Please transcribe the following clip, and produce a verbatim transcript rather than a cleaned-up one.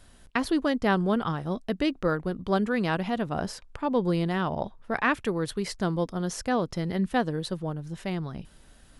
As we went down one aisle, a big bird went blundering out ahead of us, probably an owl, for afterwards we stumbled on a skeleton and feathers of one of the family.